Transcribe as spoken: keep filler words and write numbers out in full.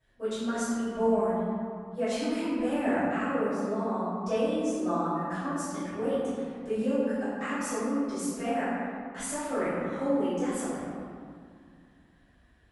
which must be borne. Yet who can bear hours long, days long, a constant weight, the yoke of absolute despair, a suffering wholly desolate?